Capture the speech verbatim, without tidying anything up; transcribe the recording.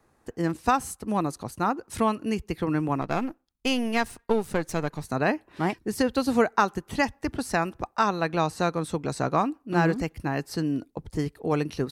i en fast månadskostnad från nittio kronor i månaden. Inga oförutsedda kostnader. Nej. Dessutom så får du alltid trettio procent på alla glasögon och solglasögon när mm. du tecknar ett synoptik all inclusive